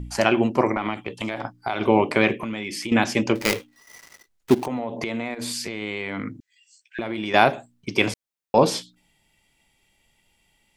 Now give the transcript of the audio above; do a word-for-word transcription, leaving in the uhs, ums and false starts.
hacer algún programa que tenga algo que ver con medicina. Siento que tú como tienes eh, la habilidad y tienes voz,